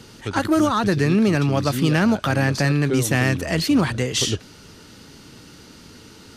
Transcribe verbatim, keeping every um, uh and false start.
أكبر عدد من الموظفين مقارنة بسنة ألفين وأحد عشر.